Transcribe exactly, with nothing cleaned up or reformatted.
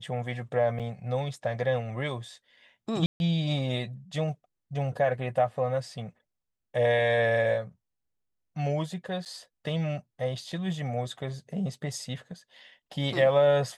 de um vídeo pra mim no Instagram, um Reels, Hum, e de um, de um cara que ele tava falando assim, é, músicas, tem é, estilos de músicas em específicas que hum, elas